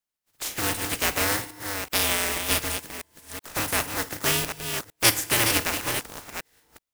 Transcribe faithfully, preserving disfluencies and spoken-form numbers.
working together, and it just comes out perfectly. It's gonna be about